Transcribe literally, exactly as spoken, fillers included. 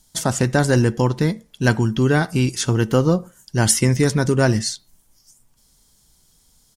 facetas del deporte, la cultura y, sobre todo, las ciencias naturales.